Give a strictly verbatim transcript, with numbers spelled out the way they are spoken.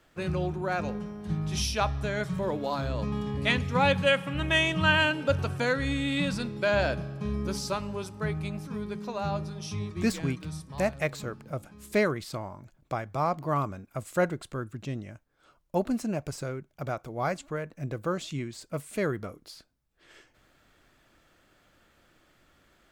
An old rattle to shop there for a while. Can't drive there from the mainland, but the ferry isn't bad. The sun was breaking through the clouds and she began This week, to smile. That excerpt of Ferry Song by Bob Grauman of Fredericksburg, Virginia, opens an episode about the widespread and diverse use of ferry boats.